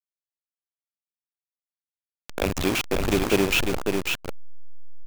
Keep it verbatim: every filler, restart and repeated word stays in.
Андрюшка, Андрюшка, Андрюшка, Андрюшка.